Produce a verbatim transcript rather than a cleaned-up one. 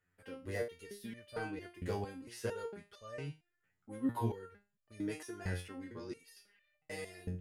We have to get studio time. We have to go in. We set up. We play. We record. We mix and master. We release. And